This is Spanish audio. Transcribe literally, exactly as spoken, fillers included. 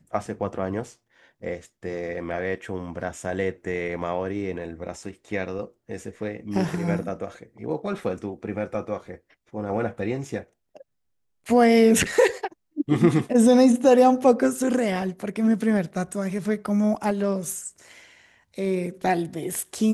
hace cuatro años. Este, me había hecho un brazalete maori en el brazo izquierdo. Ese fue mi primer Ajá. tatuaje. ¿Y vos cuál fue tu primer tatuaje? ¿Fue una buena experiencia? Pues es una historia un poco surreal porque mi primer tatuaje fue como a los eh, tal vez